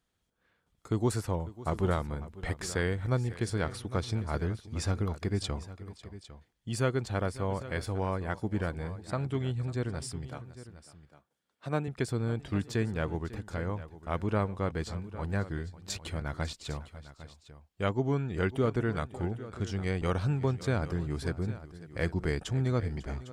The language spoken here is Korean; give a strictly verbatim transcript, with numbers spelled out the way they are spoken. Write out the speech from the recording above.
그곳에서 아브라함은 백 세에 하나님께서 약속하신 아들 이삭을 얻게 되죠. 이삭은 자라서 에서와 야곱이라는 쌍둥이 형제를 낳습니다. 하나님께서는 둘째인 야곱을 택하여 아브라함과 맺은 언약을 지켜나가시죠. 야곱은 열두 아들을 낳고 그 중에 열한 번째 아들 요셉은 애굽의 총리가 됩니다.